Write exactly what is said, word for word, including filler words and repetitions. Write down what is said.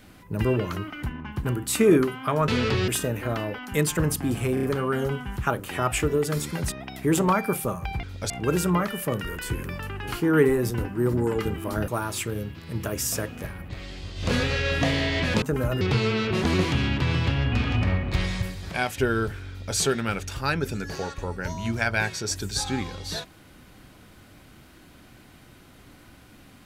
number one. Number two, I want them to understand how instruments behave in a room, how to capture those instruments. Here's a microphone. What does a microphone go to? Here it is in a real-world environment, classroom, and dissect that. I want them to understand. After a certain amount of time within the core program, you have access to the studios.